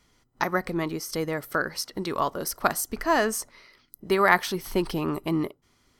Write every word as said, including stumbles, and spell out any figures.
I recommend you stay there first and do all those quests, because they were actually thinking in